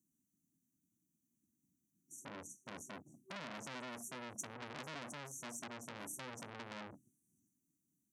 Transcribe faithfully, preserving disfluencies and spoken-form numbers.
是是是，那我现在是讲的，我现在在实习的时候是讲的。